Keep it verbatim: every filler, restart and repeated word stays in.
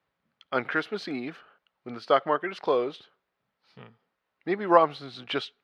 on Christmas Eve, when the stock market is closed, hmm. maybe Robinson's is just